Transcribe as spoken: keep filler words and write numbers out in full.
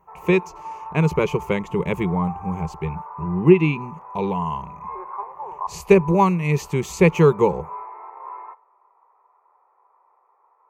fit. And a special thanks to everyone who has been reading along. Step one is to set your goal.